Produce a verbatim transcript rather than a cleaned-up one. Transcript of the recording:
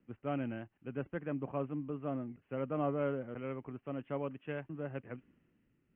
Kurdistanê li destpêk de em dixwazin bizanin serheda navber Herêma Kurdistanê çawa diçe ve hep